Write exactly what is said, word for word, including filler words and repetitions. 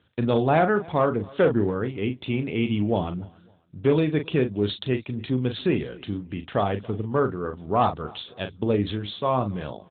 In the latter part of February eighteen eighty-one, Billy the Kid was taken to Mesilla to be tried for the murder of Roberts at Blazer's sawmill.